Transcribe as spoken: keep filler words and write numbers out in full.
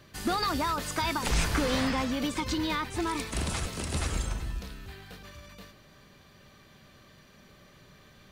どの矢を使えば福音が指先に集まる。